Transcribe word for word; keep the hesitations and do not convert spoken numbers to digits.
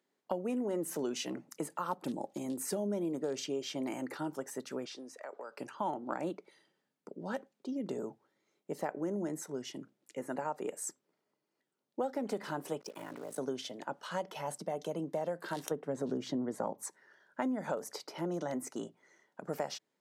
A win-win solution is optimal in so many negotiation and conflict situations at work and home, right? But what do you do if that win-win solution isn't obvious? Welcome to Conflict and Resolution, a podcast about getting better conflict resolution results. I'm your host, Tammy Lenski, a professional.